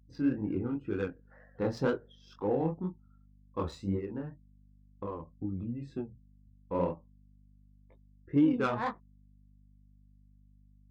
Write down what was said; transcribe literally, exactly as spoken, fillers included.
tiden i Eventyrland, der sad Skorpen og Sienna og Ulisse og Peter